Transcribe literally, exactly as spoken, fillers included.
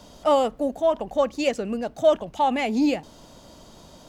เออกูโคตรของโคตรเหี้ยส่วนมึงอะโคตรของพ่อแม่เหี้ย